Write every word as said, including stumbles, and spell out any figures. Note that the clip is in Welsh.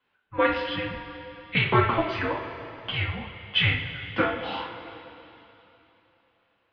Maes Llyn, eifau cotio, giw, gin, dywch.